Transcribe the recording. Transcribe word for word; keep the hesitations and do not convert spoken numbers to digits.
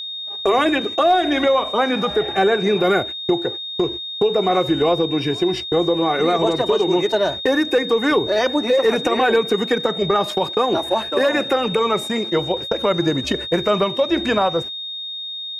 Anne, Anne, meu, Anne do T P. Ela é linda, né? Eu, toda maravilhosa do G C, um escândalo. Eu erro o nome de todo mundo. Bonita, né? Ele tem, tu viu? É bonito. Ele tá malhando, você viu que ele tá com o braço fortão? Tá fortão. Ele tá andando assim, eu vou. Será que vai me demitir? Ele tá andando todo empinado assim.